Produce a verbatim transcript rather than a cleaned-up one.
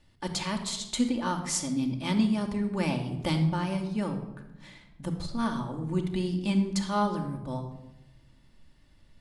Attached to the oxen in any other way than by a yoke, the plow would be intolerable.